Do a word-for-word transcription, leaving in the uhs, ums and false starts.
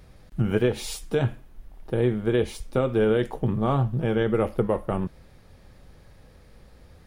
Vreste. De vresta det de kunne nede i bratte bakken.